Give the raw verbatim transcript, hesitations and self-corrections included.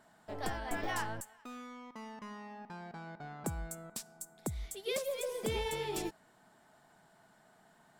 Kala. Yüzsüzlük